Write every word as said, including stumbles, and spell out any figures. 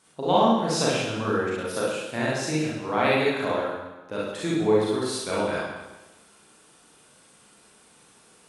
A long procession emerged of such fantasy and variety of color that the two boys were spellbound.